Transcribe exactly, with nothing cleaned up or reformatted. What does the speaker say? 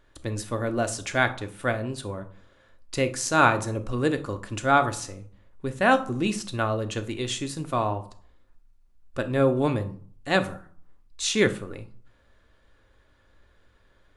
husbands for her less attractive friends or takes sides in a political controversy without the least knowledge of the issues involved. But no woman ever cheerfully